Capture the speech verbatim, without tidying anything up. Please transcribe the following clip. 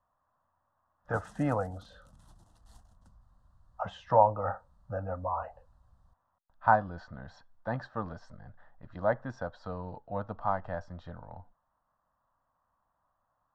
their feelings are stronger than their mind. Hi, listeners. Thanks for listening. If you like this episode or the podcast in general,